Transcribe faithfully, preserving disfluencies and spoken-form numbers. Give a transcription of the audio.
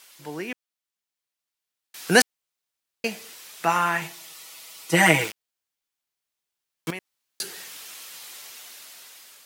believer. And this day by day. I mean,